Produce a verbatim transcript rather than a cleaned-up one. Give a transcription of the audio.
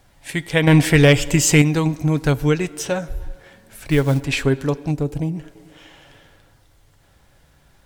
Viele kennen vielleicht die Sendung nur der Wurlitzer. Früher waren die Schallplatten da drin.